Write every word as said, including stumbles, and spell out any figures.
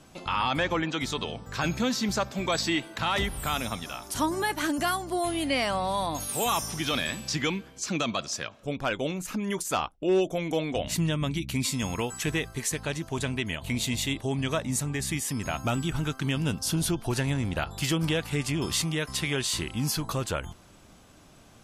암에 걸린 적 있어도 간편 심사 통과 시 가입 가능합니다. 정말 반가운 보험이네요. 더 아프기 전에 지금 상담받으세요. 공팔공 삼육사 오공공공. 십 년 만기 갱신형으로 최대 백 세까지 보장되며 갱신 시 보험료가 인상될 수 있습니다. 만기 환급금이 없는 순수 보장형입니다. 기존 계약 해지 후 신계약 체결 시 인수 거절.